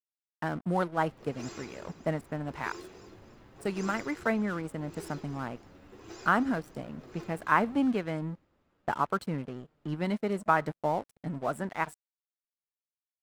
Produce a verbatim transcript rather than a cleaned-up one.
um, more life-giving for you than it's been in the past. So you might reframe your reason into something like, I'm hosting because I've been given the opportunity, even if it is by default and wasn't asked